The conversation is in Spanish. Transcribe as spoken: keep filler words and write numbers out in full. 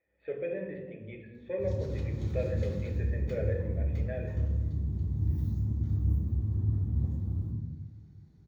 Se pueden distinguir solo con dificultad en los dientes centrales y marginales.